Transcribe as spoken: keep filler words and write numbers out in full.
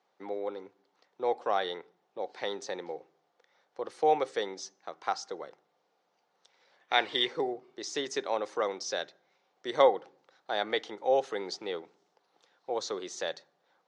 mourning, nor crying, nor pains anymore, for the former things have passed away. And he who is seated on a throne said, Behold, I am making all things new. Also he said,